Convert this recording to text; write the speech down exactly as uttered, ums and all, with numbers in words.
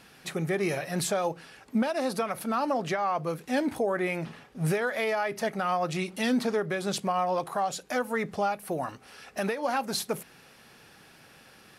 to NVIDIA. And so Meta has done a phenomenal job of importing their A I technology into their business model across every platform. And they will have this, the